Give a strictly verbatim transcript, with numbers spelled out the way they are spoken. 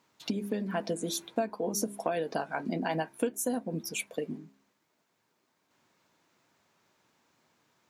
Stiefeln hatte sichtbar große Freude daran, in einer Pfütze herumzuspringen.